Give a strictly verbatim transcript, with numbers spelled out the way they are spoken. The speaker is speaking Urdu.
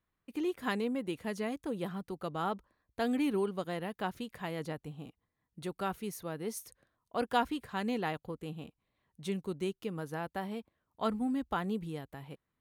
اٹلی کھانے میں دیکھا جائے تو یہاں تو کباب، تنگڑی رول وغیرہ کافی کھایا جاتے ہیں جو کافی سوادسٹ اور کافی کھانے لائق ہوتے ہیں جن کو دیکھ کے مزہ آتا ہے اور منہ میں پانی بھی آتا ہے۔